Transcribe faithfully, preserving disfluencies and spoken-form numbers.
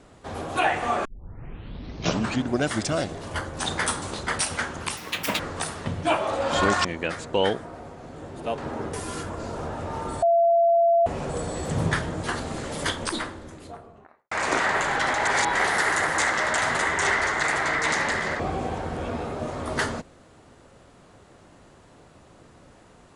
He'd win every time. Switching against Bolt. Stop.